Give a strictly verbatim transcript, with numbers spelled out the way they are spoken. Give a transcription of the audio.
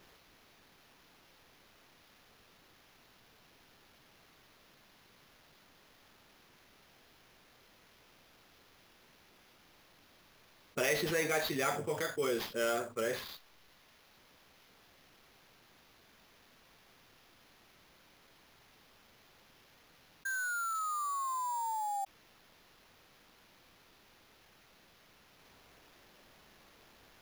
Prestes a engatilhar com qualquer coisa. É, prestes.